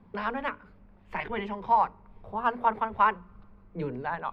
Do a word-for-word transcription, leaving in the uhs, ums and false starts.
น้ำนั่นน่ะใส่เข้าไปในช่องคลอดคว้านคว้านคว้านคว้านหยุ่นได้หรอ